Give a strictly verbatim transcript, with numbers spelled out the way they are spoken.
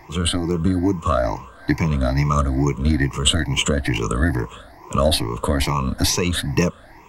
Or so there'll be a wood pile, depending on the amount of wood needed for certain stretches of the river, and also, of course, on a safe depth